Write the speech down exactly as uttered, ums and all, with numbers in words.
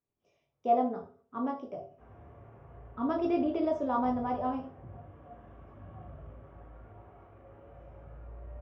கிளம்புனான் அம்மா கிட்ட அம்மா கிட்ட டீட்டெயிலாக சொல்லாமா இந்த மாதிரி அவன்